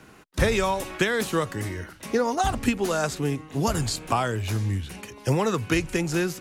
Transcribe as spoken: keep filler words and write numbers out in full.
Hey, y'all, Darius Rucker here. You know, a lot of people ask me, what inspires your music? And one of the big things is,